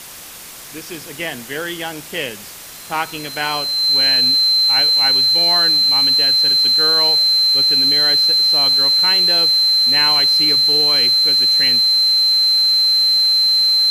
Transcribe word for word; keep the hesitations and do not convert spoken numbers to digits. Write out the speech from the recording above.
This is, again, very young kids talking about when I, I was born, mom and dad said it's a girl, looked in the mirror, I saw a girl kind of, now I see a boy because of trans